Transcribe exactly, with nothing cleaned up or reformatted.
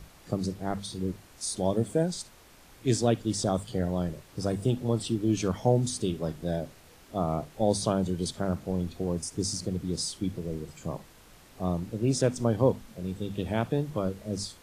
becomes an absolute slaughter fest, is likely South Carolina. Because I think once you lose your home state like that, uh, all signs are just kind of pointing towards this is going to be a sweep away with Trump. Um, at least that's my hope. Anything could happen, but as